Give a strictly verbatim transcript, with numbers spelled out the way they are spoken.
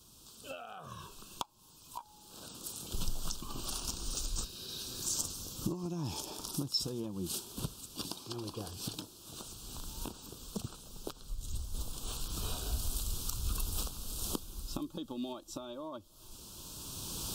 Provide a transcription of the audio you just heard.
Righto, let's see how we how we go. Some people might say, oh,